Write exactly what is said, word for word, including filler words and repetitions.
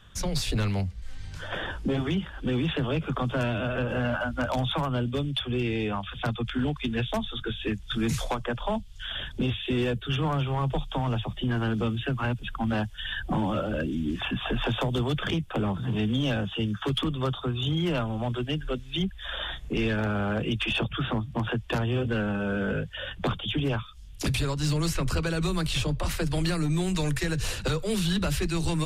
Sens finalement. Mais oui, mais oui, c'est vrai que quand euh, on sort un album tous les, enfin c'est un peu plus long qu'une naissance parce que c'est tous les trois quatre ans, mais c'est toujours un jour important la sortie d'un album, c'est vrai, parce qu'on a, on, euh, ça, ça sort de vos tripes. Alors vous avez mis, euh, c'est une photo de votre vie à un moment donné de votre vie, et euh, et puis surtout dans, dans cette période euh, particulière. Et puis alors disons-le, c'est un très bel album hein, qui chante parfaitement bien le monde dans lequel euh, on vit, bah, fait de remords.